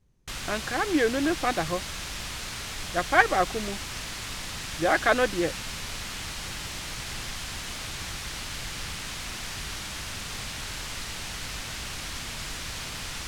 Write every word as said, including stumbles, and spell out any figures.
Anka mienu ne fada ho. Ya five baako mu. Ya aka no de.